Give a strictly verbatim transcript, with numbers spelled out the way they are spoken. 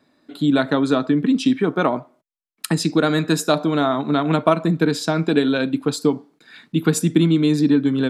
chi l'ha causato in principio, però è sicuramente stata una, una, una parte interessante del, di, questo, di questi primi mesi del duemilaventi.